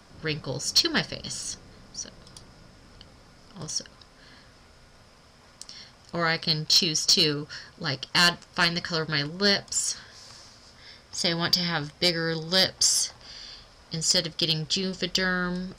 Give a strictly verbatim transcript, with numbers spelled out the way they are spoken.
wrinkles to my face. So also, or I can choose to like add, find the color of my lips. Say I want to have bigger lips instead of getting Juvederm.